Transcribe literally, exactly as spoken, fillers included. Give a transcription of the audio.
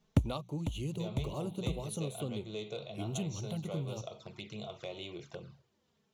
నాకు ఏదో Their main కాలుతున్న complaint is వాసన that వస్తోంది. unregulated and engine unalicensed మంటంటుకుందా? drivers are competing unfairly with them.